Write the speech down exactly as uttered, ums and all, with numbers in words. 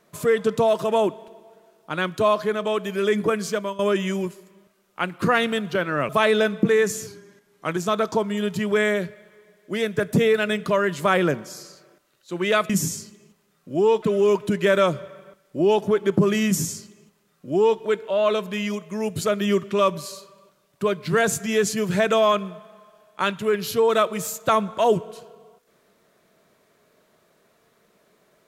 afraid to talk about. And I'm talking about the delinquency among our youth and crime in general. Violent place, and it's not a community where we entertain and encourage violence. So we have to work to work together, work with the police, work with all of the youth groups and the youth clubs to address the issue head on and to ensure that we stamp out